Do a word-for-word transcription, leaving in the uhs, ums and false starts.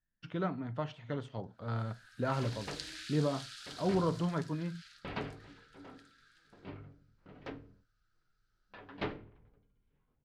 مشكله ما ينفعش تحكيها لاصحابك، آه لاهلك قصدي. ليه بقى؟ اول ردهم هيكون ايه؟